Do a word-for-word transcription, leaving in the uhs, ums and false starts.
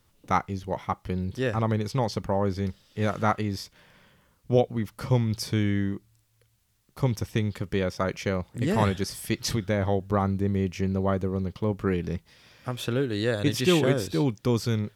that is what happened. Yeah. And I mean, it's not surprising. Yeah, that is what we've come to come to think of B S H L. It yeah. kind of just fits with their whole brand image and the way they run the club, really. Absolutely, yeah. And it, it still shows. It still doesn't